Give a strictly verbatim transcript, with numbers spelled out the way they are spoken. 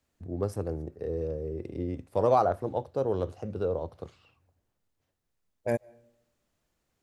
ومثلا آه، يتفرجوا على افلام اكتر ولا بتحب تقرا اكتر؟